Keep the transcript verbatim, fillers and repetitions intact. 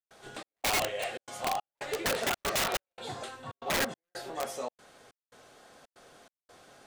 Oh yeah, it's hot. I'm embarrassed for myself.